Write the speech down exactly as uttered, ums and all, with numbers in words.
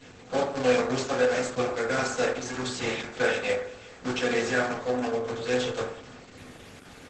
Come Gustav Ernesto Gagasa iz Rusije i Ukrajine. Jučer je izjavno komunalno poduzeće